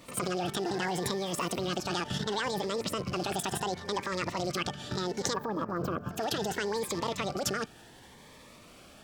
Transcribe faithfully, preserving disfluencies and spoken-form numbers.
something under ten billion dollars in ten years uh, to bring this drug out. And the reality is that ninety percent of the drugs they start to study end up falling out before they reach market. And you can't afford that long term. So what we're trying to do is find ways to better target which molecules